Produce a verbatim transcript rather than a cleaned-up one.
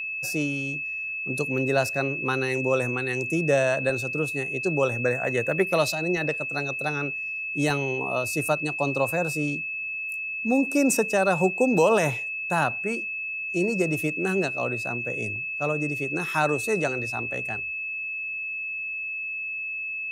untuk menjelaskan mana yang boleh, mana yang tidak, dan seterusnya. Itu boleh-boleh aja. Tapi kalau seandainya ada keterangan-keterangan yang uh, sifatnya kontroversi, mungkin secara hukum boleh, tapi ini jadi fitnah nggak kalau disampaikan? Kalau jadi fitnah harusnya jangan disampaikan.